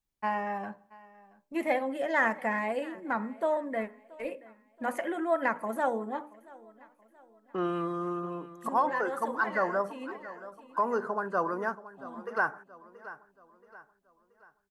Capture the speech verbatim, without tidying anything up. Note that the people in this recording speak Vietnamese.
À, như thế có nghĩa là cái mắm tôm đấy nó sẽ luôn luôn là có dầu đúng không? Ừm, Dù có là người nó không sống hay ăn là dầu nó đâu, chín. có người không ăn dầu đâu nhá. Tức là